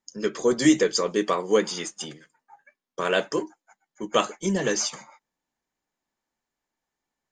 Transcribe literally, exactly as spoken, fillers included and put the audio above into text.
Le produit est absorbé par voie digestive, par la peau ou par inhalation.